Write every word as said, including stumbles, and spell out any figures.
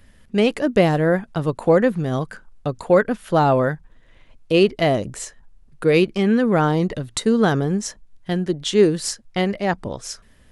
Make a batter of a quart of milk, a quart of flour, eight eggs. Grate in the rind of two lemons and the juice and apples.